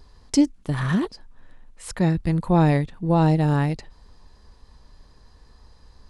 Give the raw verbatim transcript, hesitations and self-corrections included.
"Did that?" Scrap inquired, wide-eyed.